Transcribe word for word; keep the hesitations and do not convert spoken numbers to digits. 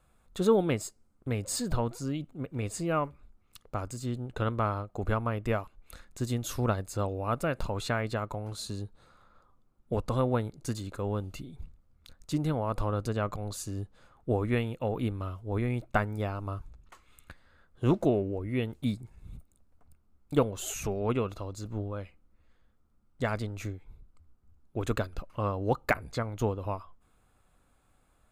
就是我每次每次投资每每次要把资金可能把股票卖掉，资金出来之后，我要再投下一家公司，我都会问自己一个问题：今天我要投的这家公司，我愿意 all in 吗？我愿意单押吗？如果我愿意用我所有的投资部位压进去，我就敢投。呃，我敢这样做的话，